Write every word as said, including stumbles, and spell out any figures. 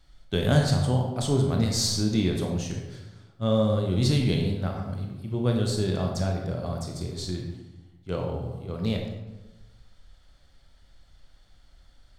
对，那想说啊，说为什么要念私立的中学？呃，有一些原因啦，一一部分就是啊，家里的啊姐姐是有有念。